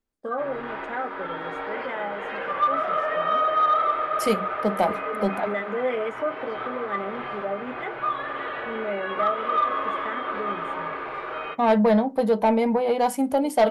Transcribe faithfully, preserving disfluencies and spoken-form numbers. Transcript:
Todo bueno, chao, pero esto ya es otra cosa, Sí, total, ¿sí? Bueno, total. hablando de eso, creo que me van a emitir ahorita y me voy a ir a verlo porque está buenísimo. Ay, bueno, pues yo también voy a ir a sintonizar